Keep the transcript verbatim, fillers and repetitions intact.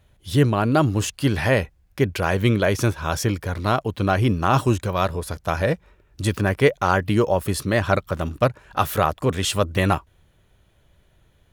یہ ماننا مشکل ہے کہ ڈرائیونگ لائسنس حاصل کرنا اتنا ہی ناخوشگوار ہو سکتا ہے جتنا کہ آر ٹی او آفس میں ہر قدم پر افراد کو رشوت دینا۔